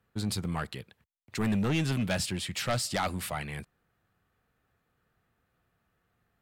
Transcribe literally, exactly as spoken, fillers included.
goes into the market. Join the millions of investors who trust Yahoo Finance.